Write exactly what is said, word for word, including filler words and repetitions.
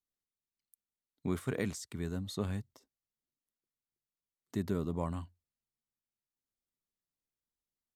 Hvorfor elsker vi dem så høyt, de døde barna?